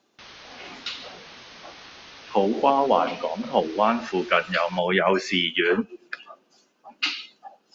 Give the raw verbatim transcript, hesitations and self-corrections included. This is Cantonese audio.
土瓜灣港島灣附近有無幼稚園？